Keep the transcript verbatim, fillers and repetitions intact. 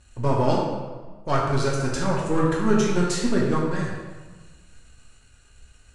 Above all, I possess the talent for encouraging a timid young man.